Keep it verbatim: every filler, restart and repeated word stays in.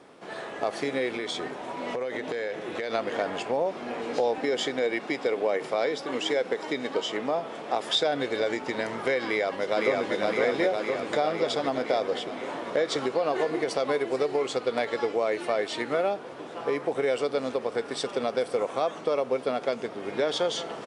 Αυτή είναι η λύση. Πρόκειται για ένα μηχανισμό ο οποίος είναι repeater Wi-Fi, στην ουσία επεκτείνει το σήμα, αυξάνει δηλαδή την εμβέλεια, μεγαλώνει την εμβέλεια, κάνοντας αναμετάδοση. Έτσι λοιπόν, ακόμη και στα μέρη που δεν μπορούσατε να έχετε Wi-Fi σήμερα ή που χρειαζόταν να τοποθετήσετε ένα δεύτερο hub, τώρα μπορείτε να κάνετε τη δουλειά σας